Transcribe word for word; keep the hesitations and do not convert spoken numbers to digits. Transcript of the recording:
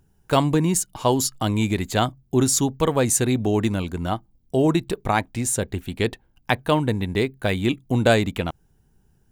Companies house അംഗീകരിച്ച ഒരു supervisory body നൽകുന്ന ഓഡിറ്റ് പ്രാക്ടീസ് സർട്ടിഫിക്കറ്റ് അക്കൗണ്ടന്റിന്റെ കയ്യിൽ ഉണ്ടായിരിക്കണം.